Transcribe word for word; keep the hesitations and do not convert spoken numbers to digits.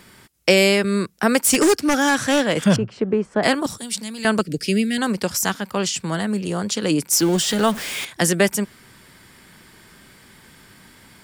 המציאות מראה אחרת, כי כשבישראל מוכרים שני מיליון בקבוקים ממנו, מתוך סך הכל שמונה מיליון של הייצור שלו, אז זה בעצם